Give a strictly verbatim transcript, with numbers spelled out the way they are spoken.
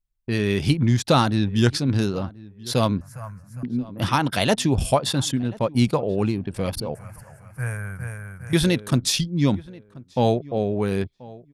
øh, helt nystartede virksomheder, som har en relativt høj sandsynlighed for ikke at overleve det første år. Det er jo sådan et kontinuum, og, og, øh,